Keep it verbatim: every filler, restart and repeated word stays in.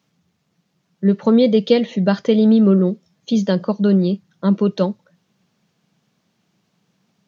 Le premier desquels fut Barthélemy Molon, fils d'un cordonnier, impotent.